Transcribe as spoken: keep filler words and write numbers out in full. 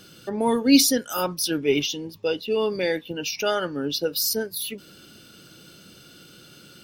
More recent observations by two American astronomers have since reported